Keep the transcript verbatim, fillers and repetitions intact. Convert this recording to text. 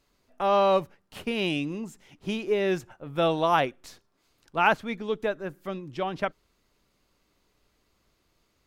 of kings. He is the light. Last week we looked at the, from John chapter